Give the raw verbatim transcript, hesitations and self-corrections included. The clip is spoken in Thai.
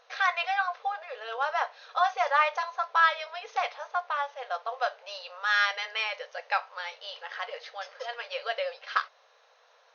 ค่ะนี่ก็ยังพูดอยู่เลยว่าแบบเออเสียดายจังสปายังไม่เสร็จถ้าสปาเสร็จเราต้องแบบดีมากแน่ๆเดี๋ยวจะกลับมาอีกนะคะเดี๋ยวชวนเพื่อนมาเยอะกว่าเดิมอีกค่ะ